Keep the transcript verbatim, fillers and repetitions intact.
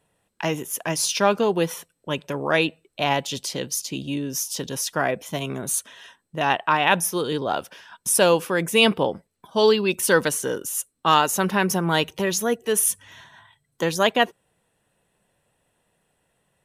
I, I struggle with like the right adjectives to use to describe things that I absolutely love. So for example, Holy Week services. Uh, sometimes I'm like, there's like this, there's like a